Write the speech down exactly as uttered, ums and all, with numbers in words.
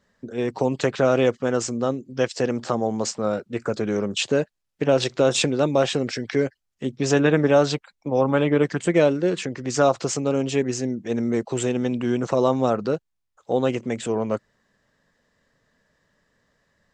E, konu tekrarı yapıp en azından defterim tam olmasına dikkat ediyorum işte. Birazcık daha şimdiden başladım çünkü ilk vizelerim birazcık normale göre kötü geldi. Çünkü vize haftasından önce bizim benim bir kuzenimin düğünü falan vardı. Ona gitmek zorunda